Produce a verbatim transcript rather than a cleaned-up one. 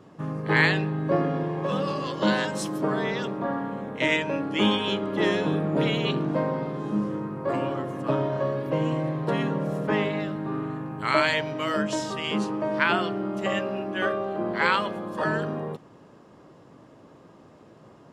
And oh, let's pray and be to be, nor find me to fail. Thy mercies, how tender, how firm.